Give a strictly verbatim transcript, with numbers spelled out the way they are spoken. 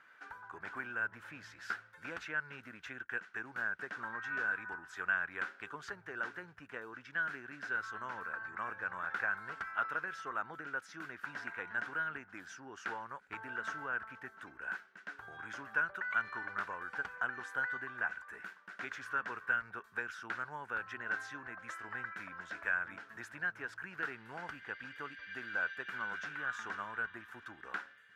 come quella di Physis, dieci anni di ricerca per una tecnologia rivoluzionaria che consente l'autentica e originale resa sonora di un organo a canne attraverso la modellazione fisica e naturale del suo suono e della sua architettura. Un risultato, ancora una volta, allo stato dell'arte, che ci sta portando verso una nuova generazione di strumenti musicali destinati a scrivere nuovi capitoli della tecnologia sonora del futuro.